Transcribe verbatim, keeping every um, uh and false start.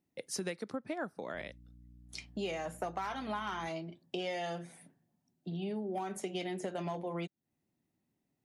so they could prepare for it. Yeah. So bottom line, if you want to get into the mobile retail